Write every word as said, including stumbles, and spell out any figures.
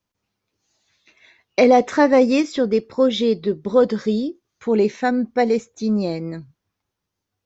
Elle a travaillé sur des projets de broderie pour les femmes palestiniennes.